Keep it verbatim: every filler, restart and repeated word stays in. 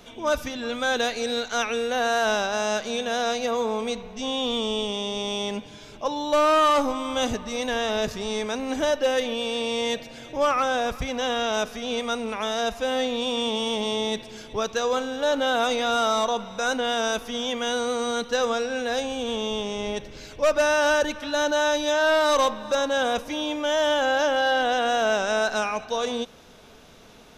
وفي الملأ الأعلى إلى يوم الدين. اللهم اهدنا فيمن هديت، وعافنا فيمن عافيت، وتولنا يا ربنا فيمن توليت، وبارك لنا يا ربنا فيما أعطيت.